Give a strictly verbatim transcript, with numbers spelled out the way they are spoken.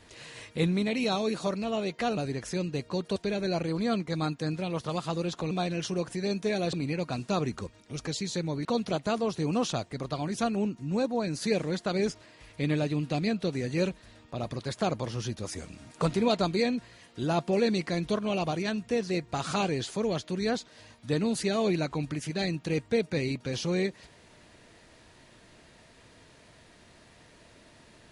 En minería, hoy jornada de calma. La dirección de Coto espera de la reunión que mantendrán los trabajadores con en el suroccidente a la minero cantábrico. Los que sí se movilizan contratados de UNOSA, que protagonizan un nuevo encierro, esta vez en el ayuntamiento de ayer, para protestar por su situación. Continúa también la polémica en torno a la variante de Pajares. Foro Asturias denuncia hoy la complicidad entre P P y P S O E